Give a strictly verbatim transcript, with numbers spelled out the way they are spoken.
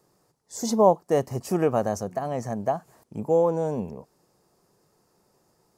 수십억대 대출을 받아서 땅을 산다? 이거는